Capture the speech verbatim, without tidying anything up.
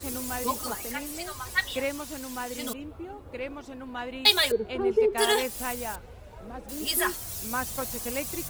en un Madrid sostenible, creemos en un Madrid limpio, creemos en un Madrid en el que cada vez haya más bicis, más coches eléctricos.